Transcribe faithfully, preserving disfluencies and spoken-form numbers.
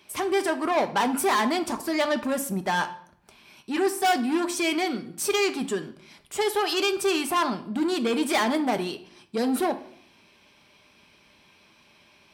상대적으로 많지 않은 적설량을 보였습니다. 이로써 뉴욕시에는 칠 일 기준 최소 일 인치 이상 눈이 내리지 않은 날이 연속